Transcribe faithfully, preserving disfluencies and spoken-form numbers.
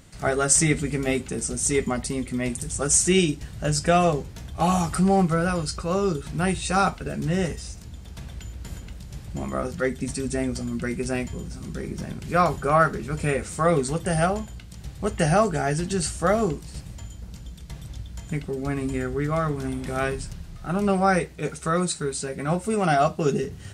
Alright, let's see if we can make this. Let's see if my team can make this. Let's see. Let's go. Oh, come on, bro. That was close. Nice shot, but that missed. Come on, bro. Let's break these dude's ankles. I'm going to break his ankles. I'm going to break his ankles. Y'all garbage. Okay, it froze. What the hell? What the hell, guys? It just froze. I think we're winning here. We are winning, guys. I don't know why it froze for a second. Hopefully when I upload it,